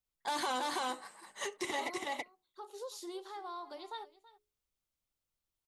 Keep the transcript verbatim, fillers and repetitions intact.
啊哈哈，对对，哦，他不是实力派吗？我感觉他